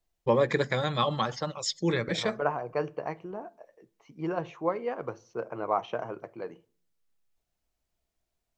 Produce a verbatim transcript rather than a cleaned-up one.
وبقى كده كمان معاهم مع لسان عصفور يا انا باشا. امبارح اكلت اكله تقيله شويه، بس انا بعشقها الاكله دي.